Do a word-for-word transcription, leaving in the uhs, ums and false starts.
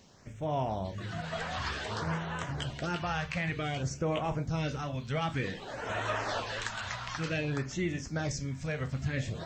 fall. When I buy a candy bar at a store, oftentimes I will drop it so that it achieves its maximum flavor potential.